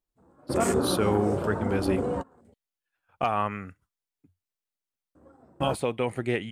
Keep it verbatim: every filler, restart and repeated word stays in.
So, so freaking busy. Um. Also, don't forget